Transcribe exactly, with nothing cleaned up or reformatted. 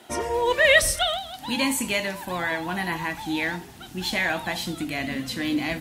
We've been together for one and a half years. We share our passion together, train every